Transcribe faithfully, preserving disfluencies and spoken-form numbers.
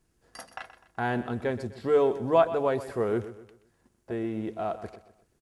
And I'm going to drill right the way through the, uh, the